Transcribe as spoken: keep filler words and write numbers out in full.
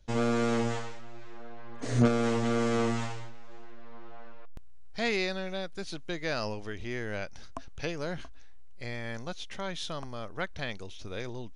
Hey Internet, this is Big Al over here at Paylor, and let's try some uh, rectangles today, a little